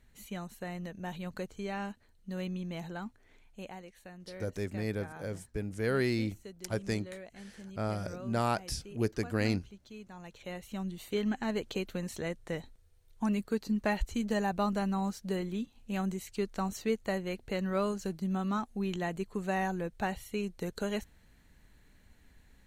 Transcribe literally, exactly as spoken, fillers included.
see en scène Marion Cotillard, Noémie Merlan, that they've made have, have been very, I think, uh, not with the grain. Dans la création du film avec Kate Winslet. On écoute une partie de la bande-annonce de Lee et on discute ensuite avec Penrose du moment où il a découvert le passé de correspondance.